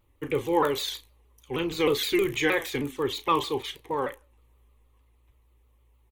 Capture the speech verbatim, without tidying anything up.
After divorce, Lenzo sued Jackson for spousal support.